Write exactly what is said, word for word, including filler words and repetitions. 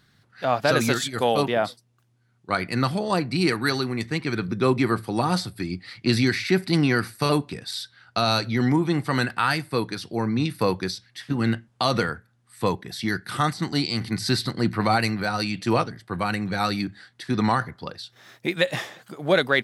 Oh, that so is you're, such you're gold, focused. Yeah. Right. And the whole idea, really, when you think of it, of the Go-Giver philosophy, is you're shifting your focus. Uh, you're moving from an I focus or me focus to an other focus. You're constantly and consistently providing value to others, providing value to the marketplace. What a great